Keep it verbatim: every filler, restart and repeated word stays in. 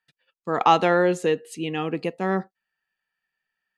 For others, it's, you know, to get their